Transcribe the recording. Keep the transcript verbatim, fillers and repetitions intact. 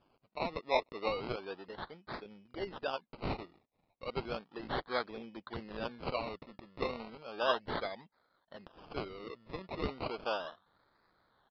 I'm at loss for other evidence, and is that true? Other than struggling between the anxiety to gain a large sum and fear of venturing so far.